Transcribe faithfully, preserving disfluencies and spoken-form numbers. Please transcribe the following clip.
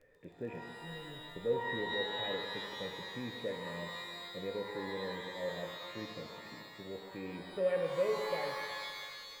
decision. So those two are both tied at six points apiece right now, and the other three winners are at three points apiece. So we'll see. So out of those guys,